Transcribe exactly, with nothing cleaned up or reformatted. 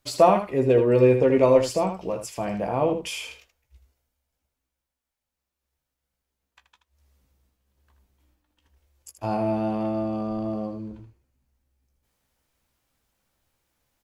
stock. Is it really a thirty dollar stock? Let's find out. Um,